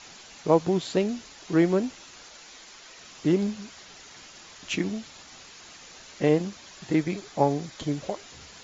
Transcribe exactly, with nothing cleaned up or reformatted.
Robu Singh, Raymond, Lim Chew, and David Ong Kim Huat.